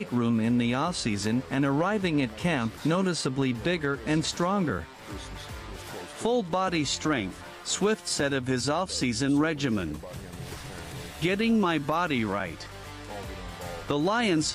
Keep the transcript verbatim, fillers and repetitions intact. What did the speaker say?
room in the off-season and arriving at camp noticeably bigger and stronger. Full body strength, Swift said of his off-season regimen. Getting my body right. The Lions